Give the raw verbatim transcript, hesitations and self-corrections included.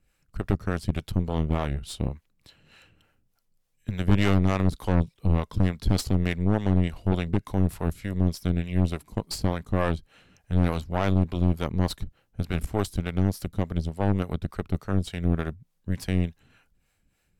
cryptocurrency to tumble in value. So in the video, Anonymous called, uh, claimed Tesla made more money holding Bitcoin for a few months than in years of co- selling cars, and it was widely believed that Musk has been forced to denounce the company's involvement with the cryptocurrency in order to retain